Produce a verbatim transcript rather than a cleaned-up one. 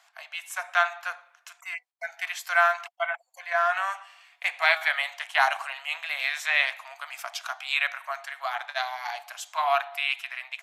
A Ibiza tanto, tutti, tanti ristoranti parlano italiano e poi ovviamente, chiaro, con il mio inglese comunque mi faccio capire per quanto riguarda i trasporti, chiedere indicazioni